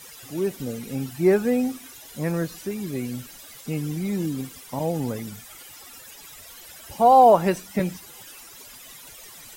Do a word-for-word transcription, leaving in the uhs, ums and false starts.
with me in giving and receiving in you only. Paul has con-